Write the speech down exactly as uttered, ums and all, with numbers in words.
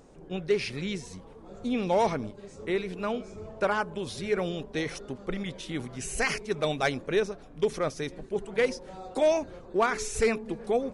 um deslize enorme. Eles não traduziram um texto primitivo de certidão da empresa, do francês para o português, com o acento, com o